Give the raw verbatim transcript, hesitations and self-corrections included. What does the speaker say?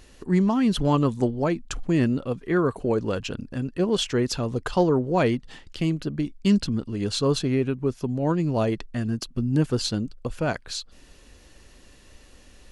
reminds one of the white twin of Iroquois legend and illustrates how the color white came to be intimately associated with the morning light and its beneficent effects.